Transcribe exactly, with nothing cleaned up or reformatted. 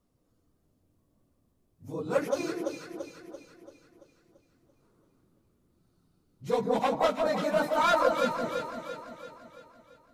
वो लड़की जो मोहब्बत में गिरफ्तार होती थी,